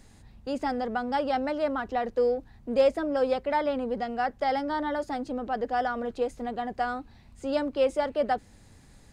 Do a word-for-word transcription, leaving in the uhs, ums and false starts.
ఈ సందర్భంగా ఎమ్మెల్యే మాట్లాడుతూ దేశంలో ఎక్కడా లేని విధంగా తెలంగాణలో సంక్షేమ పథకాలు అమలు చేస్తున్న ఘనత సీఎం కేసీఆర్ కే దక్కు